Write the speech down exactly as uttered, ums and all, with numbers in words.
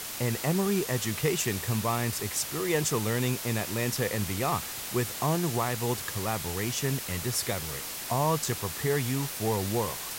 And Emory Education combines experiential learning in Atlanta and beyond with unrivaled collaboration and discovery, all to prepare you for a world